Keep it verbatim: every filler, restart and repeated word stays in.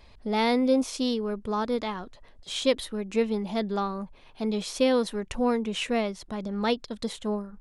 Land and sea were blotted out, the ships were driven headlong, and their sails were torn to shreds by the might of the storm.